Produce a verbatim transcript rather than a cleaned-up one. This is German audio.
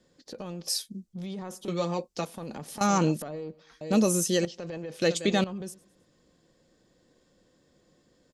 Und wie hast du überhaupt davon erfahren? Weil, ne, das ist sicherlich, da werden wir vielleicht später noch ein bisschen